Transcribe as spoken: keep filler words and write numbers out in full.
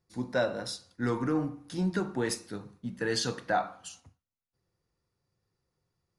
disputadas, logró un quinto puesto y tres octavos.